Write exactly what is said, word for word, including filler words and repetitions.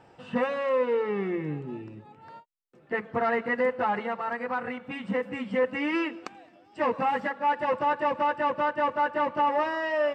छे टिप्पर वाले कहते ताड़ियां मारेंगे पर रिपी छेती छेती चौथा छक्का चौथा चौथा चौथा चौथा चौथा वो